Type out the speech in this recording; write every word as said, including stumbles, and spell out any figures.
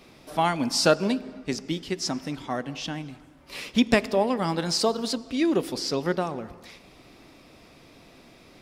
Farm when suddenly his beak hit something hard and shiny. He pecked all around it and saw that it was a beautiful silver dollar.